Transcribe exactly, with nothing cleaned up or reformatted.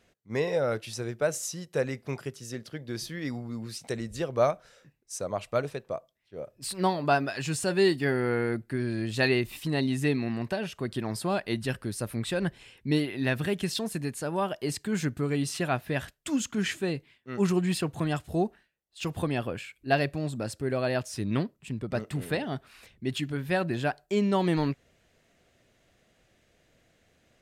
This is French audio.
mais euh, tu savais pas si t'allais concrétiser le truc dessus et ou, ou si t'allais dire bah ça marche pas, le faites pas. Tu vois. Non, bah, bah je savais que, que j'allais finaliser mon montage, quoi qu'il en soit, et dire que ça fonctionne. Mais la vraie question, c'était de savoir est-ce que je peux réussir à faire tout ce que je fais mmh. aujourd'hui sur Premiere Pro sur Premiere Rush. La réponse, bah, spoiler alert, c'est non. Tu ne peux pas mmh. tout faire, mais tu peux faire déjà énormément de